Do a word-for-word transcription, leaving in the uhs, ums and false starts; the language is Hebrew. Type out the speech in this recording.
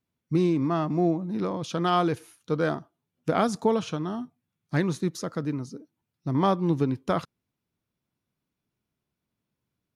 מי, מה, מו, אני לא, שנה א', אתה יודע. ואז כל השנה היינו סביב פסק הדין הזה. למדנו וניתח.